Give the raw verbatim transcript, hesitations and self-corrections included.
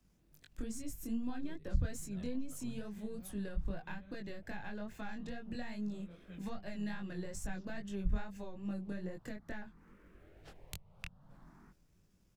Priscilla nye teƒe si Denisi yevuwo tu le ƒe akpe ɖeka alafa adre blaenyi vɔ ene me le Sagbadre ʋua vɔ megbe le keta.